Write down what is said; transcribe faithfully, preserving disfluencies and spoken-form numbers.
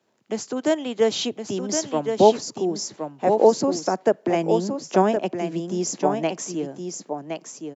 The student leadership the teams student from leadership both schools from have both also schools started planning also started joint activities for next year. For next year.